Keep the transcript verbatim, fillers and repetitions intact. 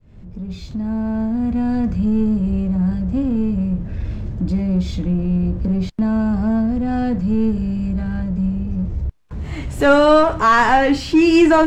Krishna Radhe Radhe Jai Shri Krishna Radhe Radhe. So uh, she is also